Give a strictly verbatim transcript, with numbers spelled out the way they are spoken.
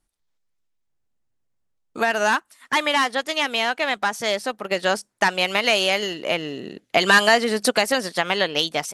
¿Verdad? Ay, mira, yo tenía miedo que me pase eso porque yo s- también me leí el, el, el manga de Jujutsu Kaisen, o sea, ya me lo leí ya